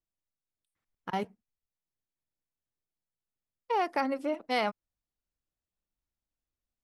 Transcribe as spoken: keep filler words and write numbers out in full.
Aí, é, carne vermelha.